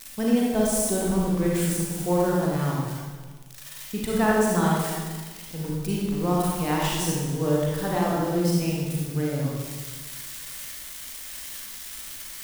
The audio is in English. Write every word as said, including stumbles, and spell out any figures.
When he had thus stood upon the bridge for some quarter of an hour, he took out his knife, and with deep, rough gashes in the wood, cut out Lily's name from the rail.